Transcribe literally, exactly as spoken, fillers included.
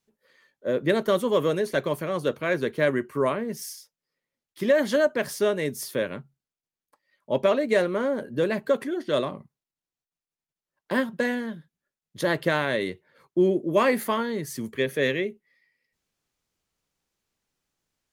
Euh, bien entendu, on va revenir sur la conférence de presse de Carey Price, qui laisse jamais personne indifférent. On parlait également de la coqueluche de l'heure. Herbert Jacquet, ou Wi-Fi, si vous préférez.